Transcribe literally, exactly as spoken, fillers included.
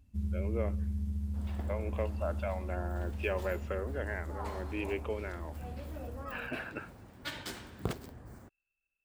Đúng rồi. Không không sợ chồng là chiều về sớm chẳng hạn, xong rồi đi với cô nào.